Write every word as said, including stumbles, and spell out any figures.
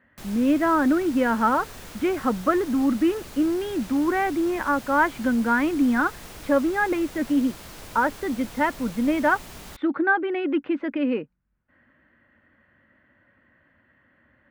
में र्हान होई गेआ हा जे हब्बल दूरबीन इन्नी दूरै दियें आकाश गंगाएं दियां छवियां लेई सकी ही। अस जित्थै पुज्जने दा सुखना बी नेईं दिक्खी सके हे।